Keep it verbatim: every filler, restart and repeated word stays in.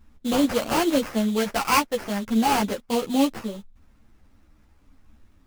Major Anderson was the officer in command at Fort Moultrie.